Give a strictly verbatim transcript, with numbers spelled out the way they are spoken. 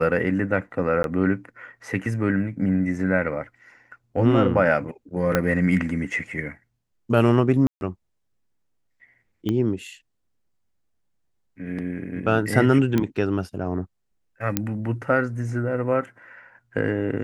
elli dakikalara bölüp sekiz bölümlük mini diziler var. Onlar Hmm, bayağı bu, bu ara benim ilgimi çekiyor. ben onu bilmiyorum. İyiymiş. Ee, Ben en senden duydum ilk kez mesela onu. Ha, bu, bu tarz diziler var. Ee,